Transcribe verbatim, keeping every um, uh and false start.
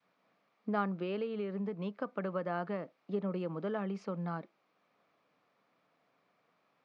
நான் வேலையிலிருந்து நீக்கப்படுவதாக என்னுடைய முதலாளி சொன்னார்.